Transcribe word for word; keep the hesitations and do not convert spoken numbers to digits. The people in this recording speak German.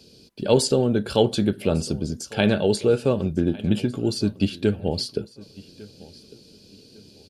Die ausdauernde krautige Pflanze besitzt keine Ausläufer und bildet mittelgroße, dichte Horste.